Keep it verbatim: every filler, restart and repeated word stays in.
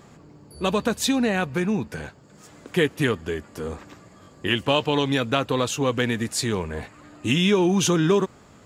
La votazione è avvenuta. Che ti ho detto? Il popolo mi ha dato la sua benedizione. Io uso il loro...